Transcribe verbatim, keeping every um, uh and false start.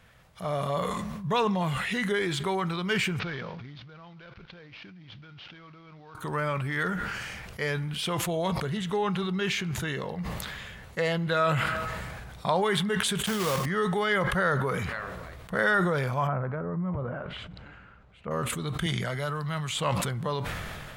Uh, Brother Mahiga is going to the mission field. He's been on deputation. He's been still doing work around here and so forth, but he's going to the mission field. And uh, I always mix the two up, Uruguay or Paraguay? Paraguay. Paraguay. All right, I got to remember that. Starts with a P. I got to remember something. Brother